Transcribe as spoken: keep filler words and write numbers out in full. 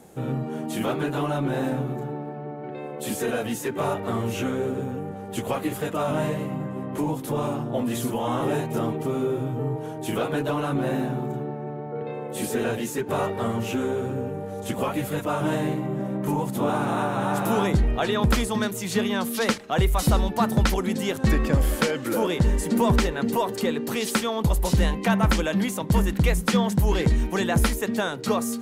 Tu vas me mettre dans la merde. Tu sais la vie c'est pas un jeu. Tu crois qu'il ferait pareil pour toi? On me dit souvent arrête un peu. Tu vas me mettre dans la merde. Tu sais la vie c'est pas un jeu. Tu crois qu'il ferait pareil pour toi? Je pourrais aller en prison même si j'ai rien fait. Aller face à mon patron pour lui dire t'es qu'un faible. Je pourrais supporter n'importe quelle pression. Transporter un cadavre la nuit sans poser de questions. Je pourrais voler la sucette à un gosse.